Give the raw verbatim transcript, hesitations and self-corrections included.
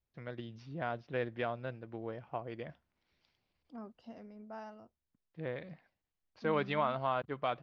什么里脊啊之类的比较嫩的部位好一点。OK，明白了。对，所以我今晚的嗯话就把